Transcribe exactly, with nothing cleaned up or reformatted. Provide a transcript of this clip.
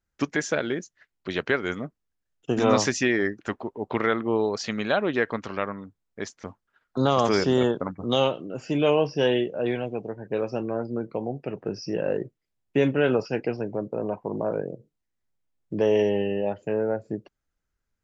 tú te sales, pues ya pierdes, ¿no? Sí, Entonces, no sé claro. si te ocu- ocurre algo similar o ya controlaron esto, No, esto de sí, las trampas. no, no, sí luego sí hay, hay uno que otro hacker, o sea, no es muy común, pero pues sí hay. Siempre los hackers encuentran la forma de, de hacer así